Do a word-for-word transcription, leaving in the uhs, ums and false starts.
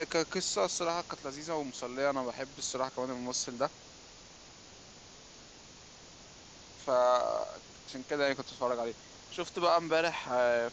كقصة الصراحة كانت لذيذة ومسلية، أنا بحب الصراحة كمان الممثل ده، فعشان كده يعني كنت بتفرج عليه. شفت بقى امبارح